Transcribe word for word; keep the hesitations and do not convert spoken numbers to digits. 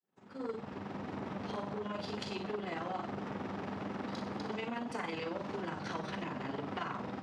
คือพอกูมาคิดๆดูแล้วอ่ะกูไม่มั่นใจเลยว่ากูรักเขาขนาดนั้นหรือเปล่า